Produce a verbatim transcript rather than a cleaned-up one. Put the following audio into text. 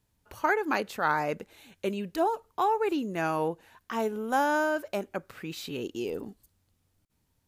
part of my tribe and you don't already know, I love and appreciate you.